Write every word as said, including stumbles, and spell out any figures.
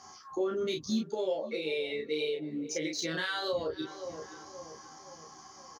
con un equipo eh, de seleccionado y